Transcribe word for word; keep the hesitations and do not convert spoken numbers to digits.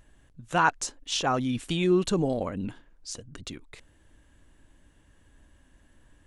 "That shall ye feel to morn," said the Duke.